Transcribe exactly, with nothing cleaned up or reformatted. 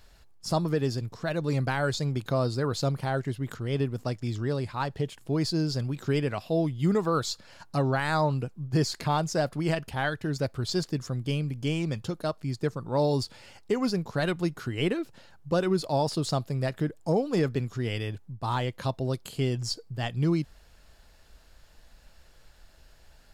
Some of it is incredibly embarrassing because there were some characters we created with like these really high-pitched voices, and we created a whole universe around this concept. We had characters that persisted from game to game and took up these different roles. It was incredibly creative, but it was also something that could only have been created by a couple of kids that knew each other.